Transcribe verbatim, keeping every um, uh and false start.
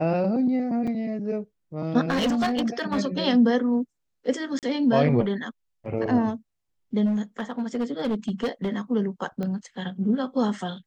Aunya, aunya tuh. Nah, ah, itu kan itu termasuknya yang baru. Itu termasuknya yang Oh, baru yang dan aku baru. uh, dan pas aku masih kecil ada tiga dan aku udah lupa banget sekarang. Dulu aku hafal.